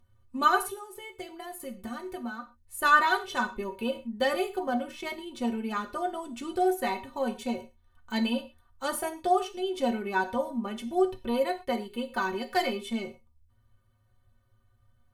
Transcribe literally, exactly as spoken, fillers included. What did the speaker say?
માસ્લોઝે તેમના સિદ્ધાંતમાં સારાંશ આપ્યો કે દરેક મનુષ્યની જરૂરિયાતોનો જુદો સેટ હોય છે અને અસંતોષની જરૂરિયાતો મજબૂત પ્રેરક તરીકે કાર્ય કરે છે.